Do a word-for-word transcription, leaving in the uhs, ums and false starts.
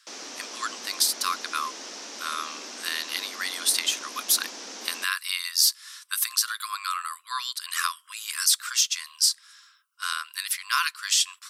important things to talk about um, than any radio station or website. And that is the things that are going on in our world and how we as Christians, um, and if you're not a Christian,